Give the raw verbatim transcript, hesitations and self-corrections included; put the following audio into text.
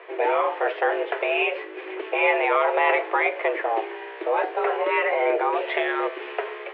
valve for certain speeds, and the automatic brake control. So let's go ahead and go to